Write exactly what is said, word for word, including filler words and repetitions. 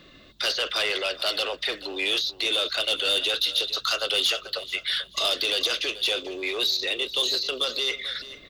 Pasapaya Tandaro Pebuyus, Dilla Canada, Judge Canada Jacatoni, Dilla Jactu Jabuyus, and it was somebody